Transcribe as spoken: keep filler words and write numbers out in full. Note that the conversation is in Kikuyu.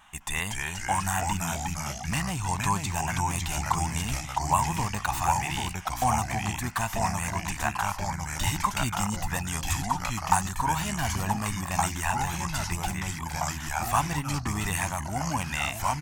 ite ona dini mena ihoto jigana numeke ikoini waguthondeka family ona kungituika atĩ nĩmegũtigana kĩhiko kĩngĩnyitithanio tu angĩkorwo hena andũ arĩa maiguithanirie hatarĩ gũtindĩkĩrĩrio family nĩ ũndũ wĩrehaga guo mwene